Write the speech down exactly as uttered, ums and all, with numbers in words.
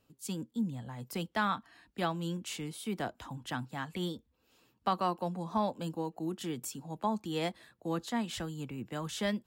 近一年来最大，表明持续的通胀压力。报告公布后，美国股指期货暴跌，国债收益率飙升，